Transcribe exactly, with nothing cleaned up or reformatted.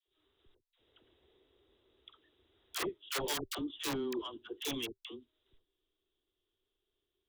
So on to on the team meeting.